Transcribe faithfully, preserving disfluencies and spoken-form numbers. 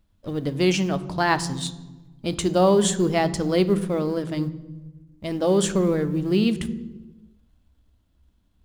of a division of classes into those who had to labor for a living and those who were relieved